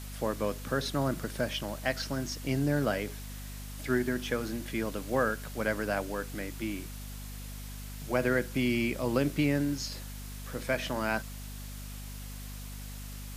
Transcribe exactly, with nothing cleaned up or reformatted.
for both personal and professional excellence in their life through their chosen field of work, whatever that work may be. Whether it be Olympians, professional athletes,